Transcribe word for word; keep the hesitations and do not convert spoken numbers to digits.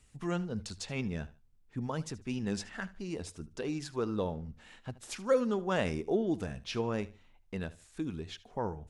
Brun and Titania, who might have been as happy as the days were long, had thrown away all their joy in a foolish quarrel.